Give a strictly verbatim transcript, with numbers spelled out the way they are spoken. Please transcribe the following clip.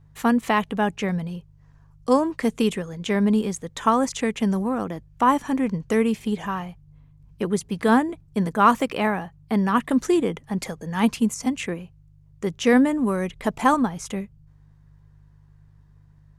Fun fact about Germany. Ulm Cathedral in Germany is the tallest church in the world at five hundred thirty feet high. It was begun in the Gothic era and not completed until the nineteenth century. The German word Kapellmeister